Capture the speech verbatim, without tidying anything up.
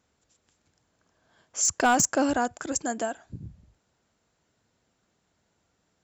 сказка град краснодар